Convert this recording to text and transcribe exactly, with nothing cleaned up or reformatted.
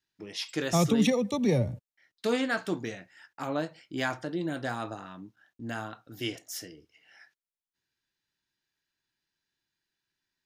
budeš kreslit. Ale to už je o tobě. To je na tobě, ale já tady nadávám na věci,